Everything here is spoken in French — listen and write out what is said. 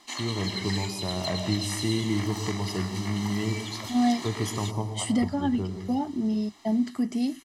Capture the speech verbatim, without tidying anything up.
Elle commence à, à baisser, les jours commencent à diminuer, tout ça. Ouais. Toi, qu'est-ce que t'en penses? Je suis d'accord avec toi, mais d'un autre côté,